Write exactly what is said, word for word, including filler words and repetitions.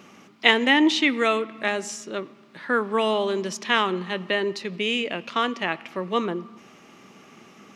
And then she wrote, as uh, her role in this town had been to be a contact for women.